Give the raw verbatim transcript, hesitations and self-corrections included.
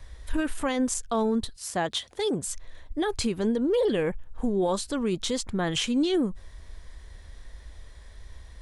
Her friends owned such things, not even the miller, who was the richest man she knew.